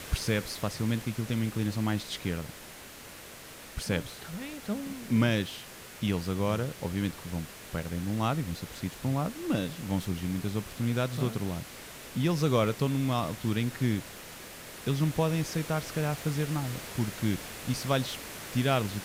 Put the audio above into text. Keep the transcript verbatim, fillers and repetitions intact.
percebe-se facilmente que aquilo tem uma inclinação mais de esquerda. Percebe-se. Tá bem, então... Mas, e eles agora, obviamente que vão, perdem de um lado e vão ser perseguidos por um lado, mas vão surgir muitas oportunidades claro. do outro lado. E eles agora estão numa altura em que eles não podem aceitar, se calhar, fazer nada, porque isso vai-lhes tirar-lhes